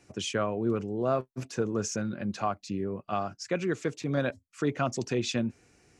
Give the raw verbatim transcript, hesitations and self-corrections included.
the show. We would love to listen and talk to you. Uh, schedule your fifteen minute free consultation